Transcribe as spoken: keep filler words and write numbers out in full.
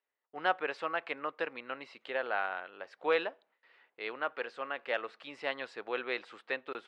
una persona que no terminó ni siquiera la, la escuela, eh, una persona que a los quince años se vuelve el sustento de